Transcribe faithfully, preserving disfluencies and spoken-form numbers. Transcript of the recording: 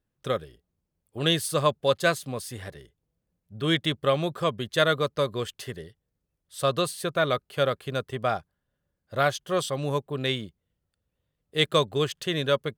ତ୍ରରେ ଉଣେଇଶ ଶହ ପଚାଶ ମସିହାରେ ଦୁଇଟି ପ୍ରମୁଖ ବିଚାରଗତ ଗୋଷ୍ଠୀରେ ସଦସ୍ୟତା ଲକ୍ଷ୍ୟ ରଖିନଥିବା ରାଷ୍ଟ୍ରସମୂହକୁ ନେଇ ଏକ ଗୋଷ୍ଠୀ ନିରପେକ୍ଷ